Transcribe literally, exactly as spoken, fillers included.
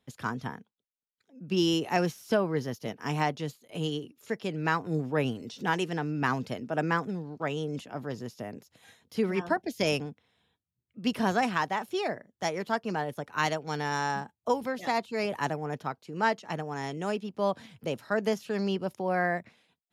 this content. B, I was so resistant. I had just a freaking mountain range, not even a mountain, but a mountain range of resistance to yeah. repurposing because I had that fear that you're talking about. It's like, I don't want to oversaturate. Yeah. I don't want to talk too much. I don't want to annoy people. They've heard this from me before.